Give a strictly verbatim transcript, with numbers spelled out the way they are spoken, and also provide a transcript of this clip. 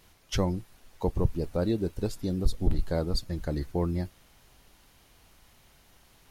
Chong, copropietario de tres tiendas ubicadas en California.